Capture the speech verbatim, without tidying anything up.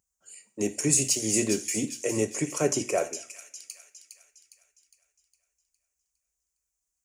n'est plus utilisé depuis et n'est plus praticable.